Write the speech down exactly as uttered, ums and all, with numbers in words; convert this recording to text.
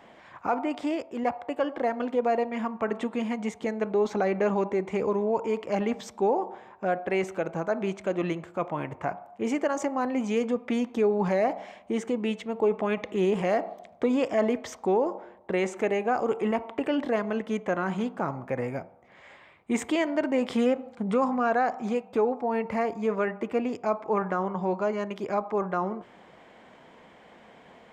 अब देखिए इलिप्टिकल ट्रेमल के बारे में हम पढ़ चुके हैं, जिसके अंदर दो स्लाइडर होते थे और वो एक एलिप्स को ट्रेस करता था, बीच का जो लिंक का पॉइंट था। इसी तरह से मान लीजिए जो पी क्यू है, इसके बीच में कोई पॉइंट ए है, तो ये एलिप्स को ट्रेस करेगा और इलिप्टिकल ट्रेमल की तरह ही काम करेगा। इसके अंदर देखिए जो हमारा ये क्यू पॉइंट है, ये वर्टिकली अप और डाउन होगा, यानी कि अप और डाउन